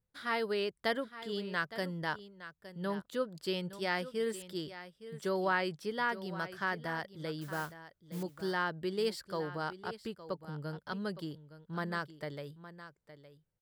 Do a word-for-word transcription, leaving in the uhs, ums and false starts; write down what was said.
Highway ꯇꯔꯨꯛꯀꯤ ꯅꯥꯀꯟꯗ ꯅꯣꯡꯆꯨꯞ ꯖꯦꯟꯇꯤꯌꯥ ꯍꯤꯜꯁꯀꯤ ꯖꯣꯋꯥꯏ ꯖꯤꯂꯥꯒꯤ ꯃꯈꯥꯗ ꯂꯩꯕ ꯃꯨꯈꯂꯥ ꯚꯤꯂꯦꯖ ꯀꯧꯕ ꯑꯄꯤꯛꯄ ꯈꯨꯡꯒꯪ ꯑꯃꯒꯤ ꯃꯅꯥꯛꯇ ꯂꯩ꯫